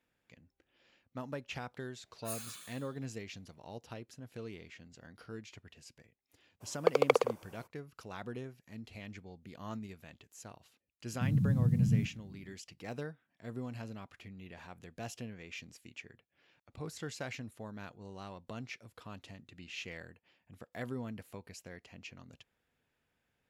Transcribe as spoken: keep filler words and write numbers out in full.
Mountain bike chapters, clubs, and organizations of all types and affiliations are encouraged to participate. The summit aims to be productive, collaborative, and tangible beyond the event itself. Designed to bring organizational leaders together, everyone has an opportunity to have their best innovations featured. A poster session format will allow a bunch of content to be shared and for everyone to focus their attention on the topic.